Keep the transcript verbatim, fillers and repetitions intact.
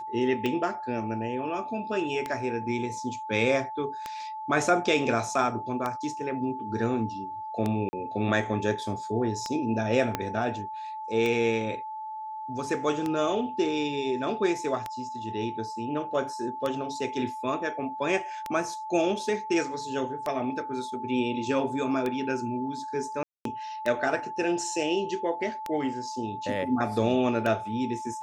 Ele é bem bacana, né? Eu não acompanhei a carreira dele assim de perto, mas sabe o que é engraçado? Quando o artista ele é muito grande, como como Michael Jackson foi, assim, ainda é, na verdade, é, você pode não ter, não conhecer o artista direito, assim, não pode ser, pode não ser aquele fã que acompanha, mas com certeza você já ouviu falar muita coisa sobre ele, já ouviu a maioria das músicas, então é o cara que transcende qualquer coisa, assim, tipo é. Madonna da vida, esses